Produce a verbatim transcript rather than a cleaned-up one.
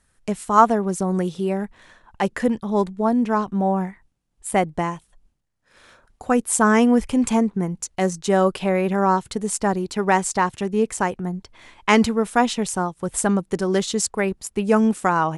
"If Father was only here, I couldn't hold one drop more," said Beth, quite sighing with contentment as Jo carried her off to the study to rest after the excitement and to refresh herself with some of the delicious grapes the Jungfrau